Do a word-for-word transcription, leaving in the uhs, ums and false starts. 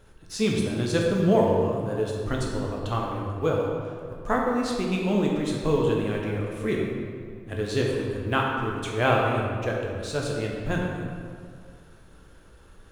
It seems then as if the moral law, that is, the principle of autonomy of the will, were properly speaking only presupposed in the idea of freedom, and as if we could not prove its reality and objective necessity independently.